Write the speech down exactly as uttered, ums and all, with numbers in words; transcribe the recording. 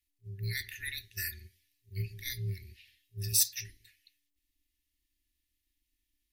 I greeted them one by one with this group.